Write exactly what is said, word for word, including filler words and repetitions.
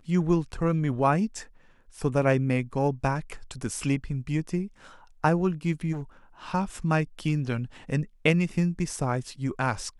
You will turn me white, so that I may go back to the Sleeping Beauty. I will give you half my kingdom and anything besides you ask.